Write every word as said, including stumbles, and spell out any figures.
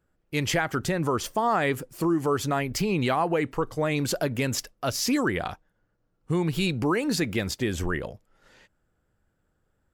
In chapter ten, verse five through verse nineteen, Yahweh proclaims against Assyria, whom he brings against Israel.